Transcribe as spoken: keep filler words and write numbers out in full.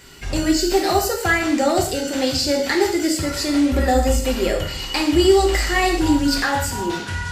in which you can also find those information under the description below this video, and we will kindly reach out to you.